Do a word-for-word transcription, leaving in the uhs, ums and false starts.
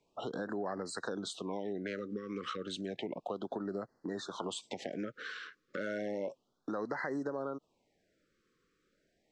قالوا على الذكاء الاصطناعي وان هي مجموعه من الخوارزميات والاكواد وكل ده، ماشي خلاص اتفقنا. آه لو ده حقيقي ده معناه